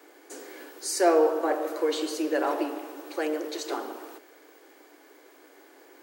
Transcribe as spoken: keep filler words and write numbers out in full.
So, but of course you see that I'll be playing them just on